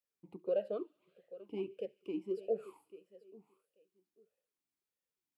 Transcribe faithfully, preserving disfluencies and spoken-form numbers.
tu corazón, que, que, que dices, uff,